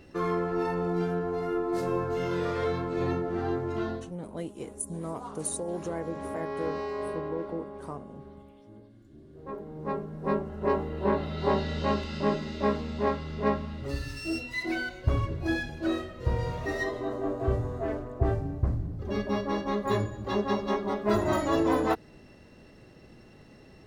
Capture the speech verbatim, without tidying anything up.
Unfortunately, it's not the sole driving factor for local economy.